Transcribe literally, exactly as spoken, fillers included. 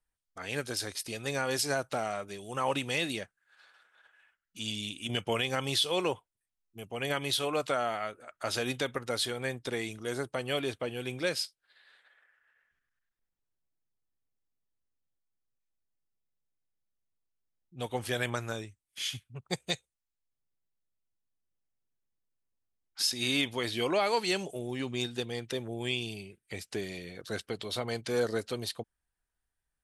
Imagínate, se extienden a veces hasta de una hora y media y, y me ponen a mí solo. Me ponen a mí solo a, tra- a hacer interpretación entre inglés-español y español-inglés. No confían en más nadie. Sí, pues yo lo hago bien, muy humildemente, muy este, respetuosamente del resto de mis compañeros.